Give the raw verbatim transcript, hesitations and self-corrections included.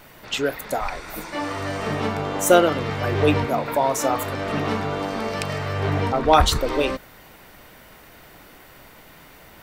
Drift dive. Suddenly, my weight belt falls off completely. I watch the weight